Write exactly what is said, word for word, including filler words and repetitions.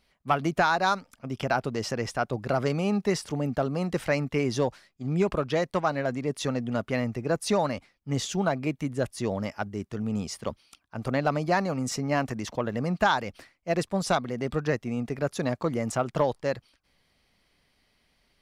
Valditara ha dichiarato di essere stato gravemente e strumentalmente frainteso. Il mio progetto va nella direzione di una piena integrazione, nessuna ghettizzazione, ha detto il ministro. Antonella Meiani è un'insegnante di scuola elementare, è responsabile dei progetti di integrazione e accoglienza al Trotter.